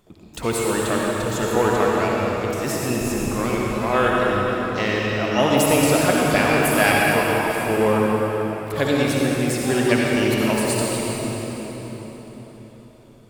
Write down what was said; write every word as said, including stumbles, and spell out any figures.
Toy Story, talk, Toy Story four, talk about existence and growing apart and, and uh, all these things. So how do you balance that for, for having these, these really heavy themes, but also still keep